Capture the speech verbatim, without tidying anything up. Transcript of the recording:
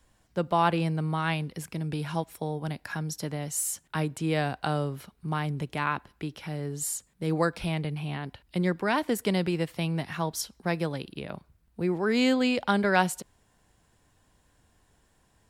the body and the mind is going to be helpful when it comes to this idea of mind the gap, because they work hand in hand. And your breath is going to be the thing that helps regulate you. We really underestimate